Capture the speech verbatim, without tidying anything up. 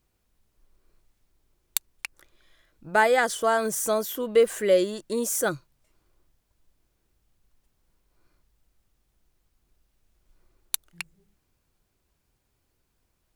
Baya sua nsansu be flei insan.